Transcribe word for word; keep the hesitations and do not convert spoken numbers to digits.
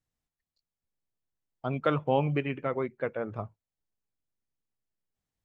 Uncle Hong breed का कोई कटल था।